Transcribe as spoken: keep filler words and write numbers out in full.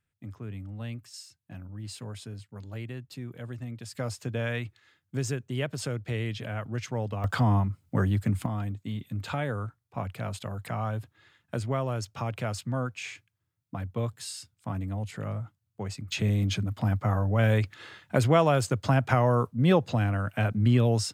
including links and resources related to everything discussed today, visit the episode page at rich roll dot com, where you can find the entire podcast archive, as well as podcast merch, my books, Finding Ultra, Voicing Change in the Plant Power Way, as well as the Plant Power Meal Planner at meals